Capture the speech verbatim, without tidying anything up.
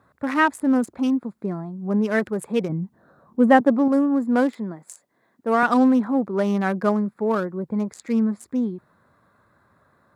Perhaps the most painful feeling, when the earth was hidden, was that the balloon was motionless, though our only hope lay in our going forward with an extreme of speed.